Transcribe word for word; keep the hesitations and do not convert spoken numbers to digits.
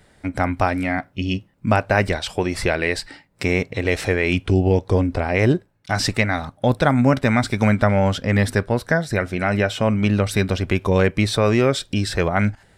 campaña y batallas judiciales que el F B I tuvo contra él. Así que nada, otra muerte más que comentamos en este podcast y al final ya son mil doscientos y pico episodios y se van